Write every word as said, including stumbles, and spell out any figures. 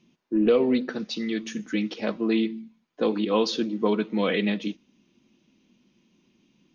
Lowry continued to drink heavily, though he also devoted more energy.